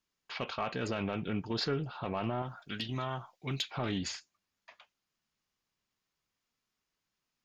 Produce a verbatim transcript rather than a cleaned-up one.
vertrat er sein Land in Brüssel, Havanna, Lima und Paris.